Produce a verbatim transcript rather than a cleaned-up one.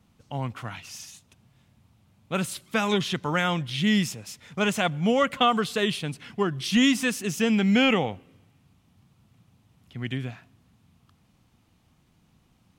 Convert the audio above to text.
on Christ. Let us fellowship around Jesus. Let us have more conversations where Jesus is in the middle. Can we do that?